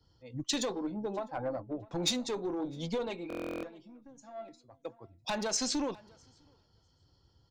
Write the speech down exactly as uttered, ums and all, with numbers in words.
육체적으로 힘든 건 당연하고 정신적으로 이겨내기가 힘든 상황일 수밖에 없거든요. 환자 스스로